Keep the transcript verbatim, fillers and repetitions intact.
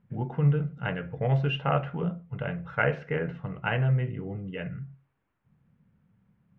Urkunde, eine Bronzestatue und ein Preisgeld von einer Million Yen.